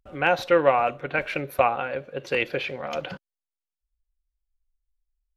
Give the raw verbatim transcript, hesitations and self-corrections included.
Master Rod, protection five. It's a fishing rod.